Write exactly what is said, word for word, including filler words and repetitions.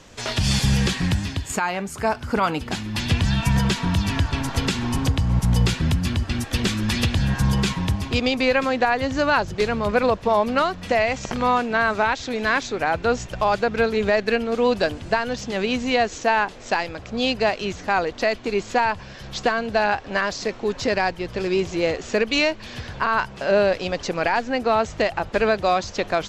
Sajamska hronika. I mi biramo i dalje za vas, biramo vrlo pomno, te smo na vašu i našu radost odabrali Vedranu Rudan. Današnja vizija sa sajma knjiga iz hale četiri sa štanda naše kuće Radio televizije Srbije, a e, imat ćemo razne goste, a prva gošća, kao što